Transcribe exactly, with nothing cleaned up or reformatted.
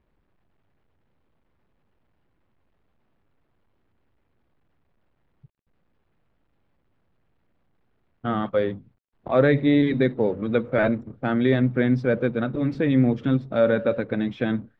हाँ भाई। और है कि देखो मतलब फैन फैमिली एंड फ्रेंड्स रहते थे ना, तो उनसे इमोशनल रहता था कनेक्शन।